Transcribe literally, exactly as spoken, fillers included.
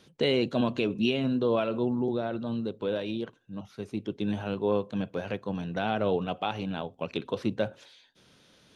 Te, como que viendo algún lugar donde pueda ir. No sé si tú tienes algo que me puedas recomendar o una página o cualquier cosita